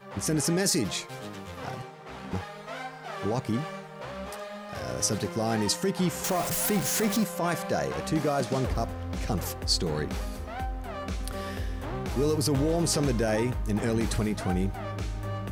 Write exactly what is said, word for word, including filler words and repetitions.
and send us a message. Uh, Lucky. Uh, the subject line is Freaky, Fi- Freaky Fife Day, a two guys, one cup, cumph story. Well, it was a warm summer day in early twenty twenty.